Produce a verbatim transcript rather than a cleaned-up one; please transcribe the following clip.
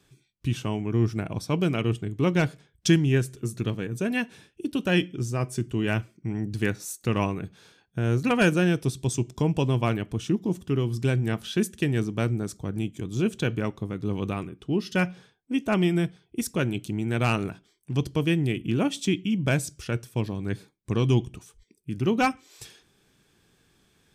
piszą różne osoby na różnych blogach, czym jest zdrowe jedzenie i tutaj zacytuję dwie strony. Zdrowe jedzenie to sposób komponowania posiłków, który uwzględnia wszystkie niezbędne składniki odżywcze, białko, węglowodany, tłuszcze, witaminy i składniki mineralne w odpowiedniej ilości i bez przetworzonych produktów. I druga.